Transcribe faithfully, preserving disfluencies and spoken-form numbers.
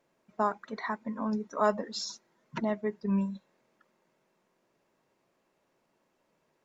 I thought could happen only to others, never to me.